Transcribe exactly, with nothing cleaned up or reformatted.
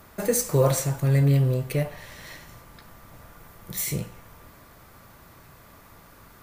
L'estate scorsa con le mie amiche, sì.